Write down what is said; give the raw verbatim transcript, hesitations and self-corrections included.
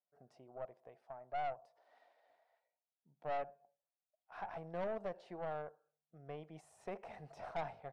what if they find out? But I know that you are maybe sick and tired